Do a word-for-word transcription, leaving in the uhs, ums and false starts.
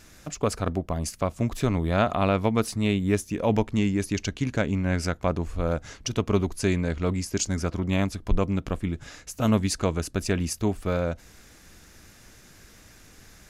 na przykład Skarbu Państwa funkcjonuje, ale wobec niej jest, obok niej jest jeszcze kilka innych zakładów, czy to produkcyjnych, logistycznych, zatrudniających podobny profil stanowiskowy specjalistów.